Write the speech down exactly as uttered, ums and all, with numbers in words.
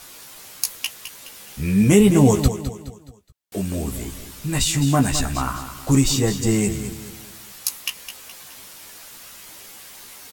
Merinoto umuthi nashuma na shama kurishia jeri